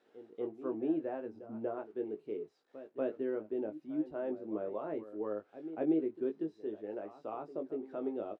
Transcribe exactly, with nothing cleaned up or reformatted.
And for me, that has not been the case. But there have been a few times in my life where I made a good decision. I saw something coming up,